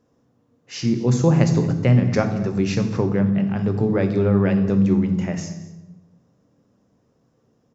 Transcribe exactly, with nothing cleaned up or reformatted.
She also has to attend a drug intervention program and undergo regular random urine tests.